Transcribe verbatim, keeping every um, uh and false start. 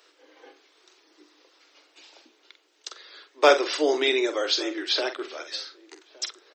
by the full meaning of our Savior's sacrifice.